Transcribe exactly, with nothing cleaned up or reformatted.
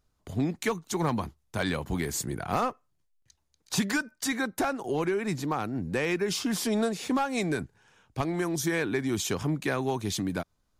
본격적으로 한번 달려보겠습니다. 지긋지긋한 월요일이지만 내일을 쉴 수 있는 희망이 있는 박명수의 라디오쇼 함께하고 계십니다.